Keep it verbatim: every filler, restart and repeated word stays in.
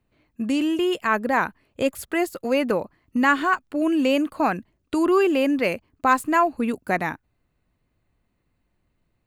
ᱫᱤᱞᱞᱤ-ᱟᱜᱽᱨᱟ expressway ᱫᱚ ᱱᱟᱦᱟᱜ ᱯᱩᱱ ᱞᱮᱱ ᱠᱷᱚᱱ ᱛᱩᱨᱩᱭ ᱞᱮᱱ ᱨᱮ ᱯᱟᱥᱱᱟᱣ ᱦᱩᱭᱩᱜ ᱠᱟᱱᱟ ᱾